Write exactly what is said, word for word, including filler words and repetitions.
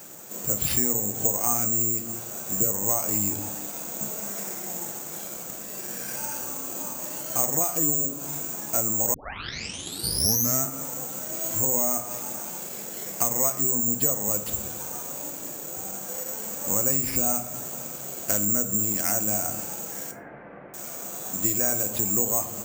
تفسير القرآن بالرأي. الرأي المراد هنا هو الرأي المجرد وليس المبني على دلالة اللغة